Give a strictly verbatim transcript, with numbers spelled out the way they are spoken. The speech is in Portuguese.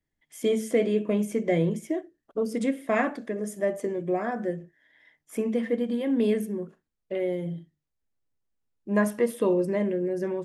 Se isso seria coincidência ou se de fato, pela cidade ser nublada, se interferiria mesmo, é, nas pessoas, né? no- Nas emoções